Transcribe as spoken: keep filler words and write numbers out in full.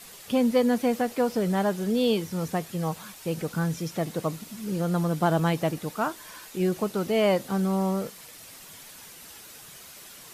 健全な政策競争にならずに、そのさっきの選挙監視したりとか、いろんなものばらまいたりとかいうことで、あの